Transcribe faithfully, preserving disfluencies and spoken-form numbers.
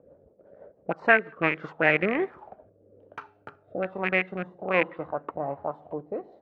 Wat suikerklontjes bij doen. Zodat je een beetje een stroopje gaat krijgen als het goed is.